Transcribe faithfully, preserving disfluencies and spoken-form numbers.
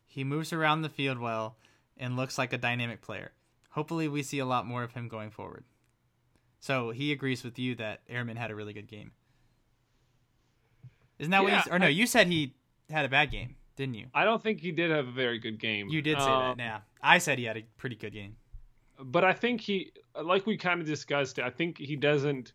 He moves around the field well and looks like a dynamic player. Hopefully we see a lot more of him going forward. So he agrees with you that Ehrman had a really good game. Isn't that yeah, what you... Or no, I, you said he had a bad game, didn't you? I don't think he did have a very good game. You did say um, that, yeah. I said he had a pretty good game. But I think he, like we kind of discussed, I think he doesn't